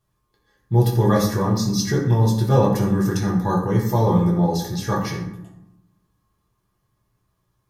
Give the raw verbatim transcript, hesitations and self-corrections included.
Multiple restaurants and strip malls developed on Rivertown Parkway following the mall's construction.